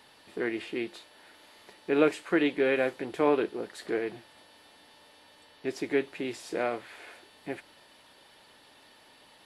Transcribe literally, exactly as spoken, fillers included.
thirty sheets. It looks pretty good. I've been told it looks good. It's a good piece of